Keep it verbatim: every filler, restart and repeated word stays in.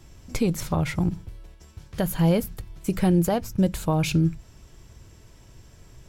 Identitätsforschung. Das heißt, sie können selbst mitforschen.